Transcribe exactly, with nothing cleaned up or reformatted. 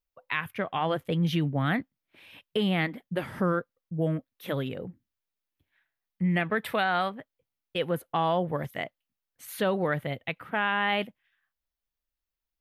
after all the things you want, and the hurt won't kill you. Number twelve, it was all worth it. So worth it. I cried